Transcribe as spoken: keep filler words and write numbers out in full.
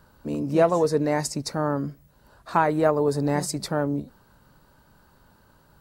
I mean, yes. Yellow is a nasty term. High yellow is a nasty term.